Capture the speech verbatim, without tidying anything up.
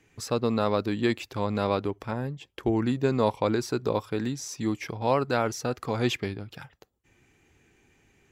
صد و نود و یک تا نود و پنج تولید ناخالص داخلی سی و چهار درصد کاهش پیدا کرد.